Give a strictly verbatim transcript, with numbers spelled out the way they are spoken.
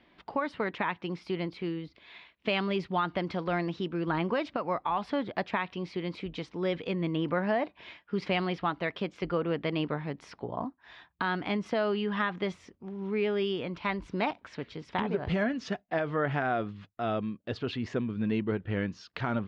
Of course, we're attracting students whose families want them to learn the Hebrew language, but we're also attracting students who just live in the neighborhood, whose families want their kids to go to the neighborhood school. Um, and so you have this really intense mix, which is fabulous. Do the parents ever have, um, especially some of the neighborhood parents, kind of